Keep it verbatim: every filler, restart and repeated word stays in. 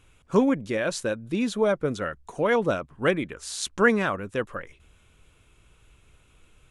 Who would guess that these weapons are coiled up, ready to spring out at their prey?